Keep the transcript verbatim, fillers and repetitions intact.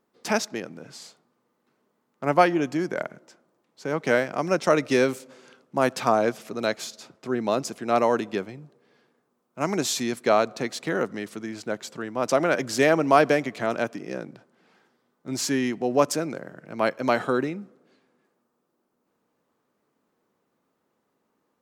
test me in this. And I invite you to do that. Say, okay, I'm going to try to give my tithe for the next three months if you're not already giving. And I'm going to see if God takes care of me for these next three months. I'm going to examine my bank account at the end and see, well, what's in there? Am I, am I hurting?